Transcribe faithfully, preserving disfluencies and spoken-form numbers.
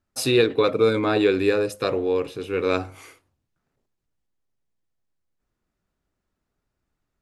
Sí, el cuatro de mayo, el día de Star Wars, es verdad.